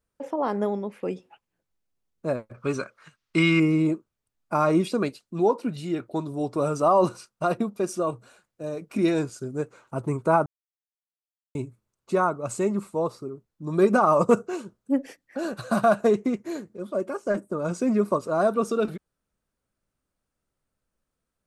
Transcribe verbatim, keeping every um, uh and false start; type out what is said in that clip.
Eu falar, não, não foi. É, pois é. E aí, justamente, no outro dia, quando voltou às aulas, aí o pessoal, é, criança, né, atentado, Tiago, acende o fósforo no meio da aula. Aí eu falei, tá certo, então, acendi o fósforo. Aí a professora viu